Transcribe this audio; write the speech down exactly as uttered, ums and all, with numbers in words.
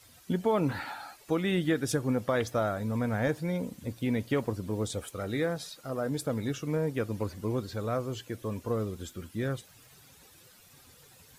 Λοιπόν, πολλοί ηγέτες έχουν πάει στα Ηνωμένα Έθνη, εκεί είναι και ο Πρωθυπουργός της Αυστραλίας, αλλά εμείς θα μιλήσουμε για τον Πρωθυπουργό της Ελλάδος και τον Πρόεδρο της Τουρκίας,